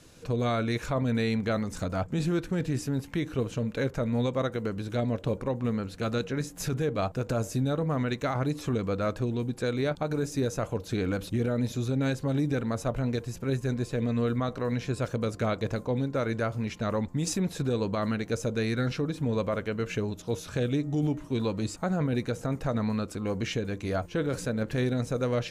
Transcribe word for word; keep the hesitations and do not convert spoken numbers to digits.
Ayatollah Ali Khameneim განაცხადა. მისი თქმით, ისინიც ფიქრობს, რომ მტერთან მოლაპარაკებების გამართვა პრობლემებს გადაჭრის ცდება და დაზინა, რომ ამერიკა არ იცვლება და ათეულობით წელია აგრესიას ახორციელებს. ირანის უზენაესმა ლიდერმა საფრანგეთის პრეზიდენტის ემანუელ მაკრონის შესახებაც გააკეთა კომენტარი და აღნიშნა, რომ მისი მცდელობა ამერიკასა და ირანს შორის მოლაპარაკებებს შეუწყოს ხელი გულუფრხილობის ან ამერიკასთან თანამონაწილეობის შედეგია. შეგახსენებთ, ირანსა და